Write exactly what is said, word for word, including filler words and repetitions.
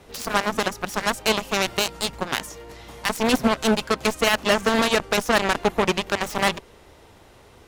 humanos de las personas L G B T I Q más. Asimismo, indicó que este atlas da un mayor peso al marco jurídico nacional